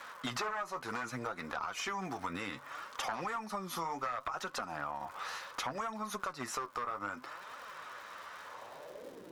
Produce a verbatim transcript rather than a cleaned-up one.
이제 와서 드는 생각인데 아쉬운 부분이 정우영 선수가 빠졌잖아요. 정우영 선수까지 있었더라면